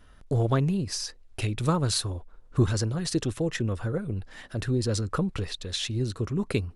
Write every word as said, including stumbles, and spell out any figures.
Or my niece, Kate Vavassor, who has a nice little fortune of her own, and who is as accomplished as she is good-looking.